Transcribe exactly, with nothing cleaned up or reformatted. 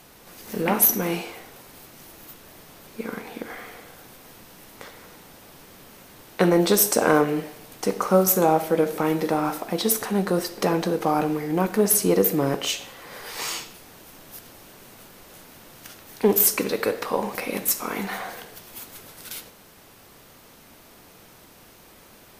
I lost my yarn here. And then just um, to close it off or to find it off, I just kind of go down to the bottom where you're not going to see it as much. Let's give it a good pull. Okay, it's fine.